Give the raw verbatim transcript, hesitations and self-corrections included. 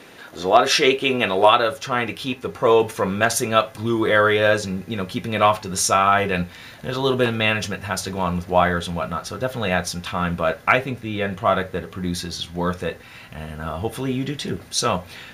There's a lot of shaking and a lot of trying to keep the probe from messing up glue areas and, you know, keeping it off to the side, and there's a little bit of management that has to go on with wires and whatnot, so it definitely adds some time, but I think the end product that it produces is worth it, and uh, hopefully you do too. So